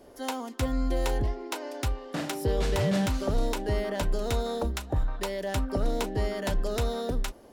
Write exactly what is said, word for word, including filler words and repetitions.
Te voy a entender. So better go, better go, better go, better go.